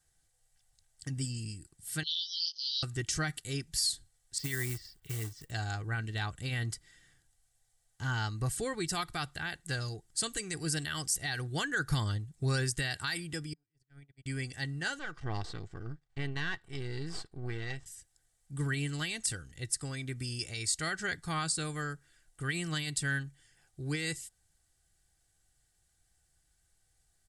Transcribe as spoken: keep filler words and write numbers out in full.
the finale of the Trek Apes series is uh, rounded out. And um, before we talk about that, though, something that was announced at WonderCon was that I D W is going to be doing another crossover, and that is with Green Lantern. It's going to be a Star Trek crossover, Green Lantern, with